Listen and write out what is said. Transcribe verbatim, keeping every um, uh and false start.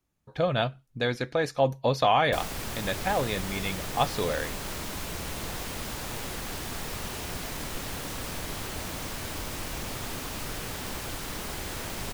Ortona, there is a place called Ossaia, in Italian meaning ossuary.